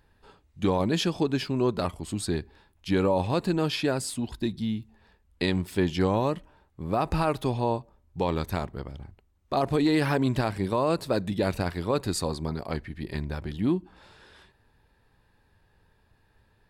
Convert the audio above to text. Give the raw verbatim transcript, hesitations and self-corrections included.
دانش خودشون رو در خصوص جراحات ناشی از سوختگی، انفجار و پرتوها بالاتر ببرن. بر پایه همین تحقیقات و دیگر تحقیقات سازمان آی پی پی ان دبلیو